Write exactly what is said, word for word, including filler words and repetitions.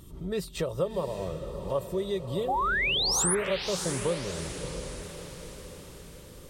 Mi t-ččeɣ d amerɣan, ɣef wayagi swiɣ aṭas n waman.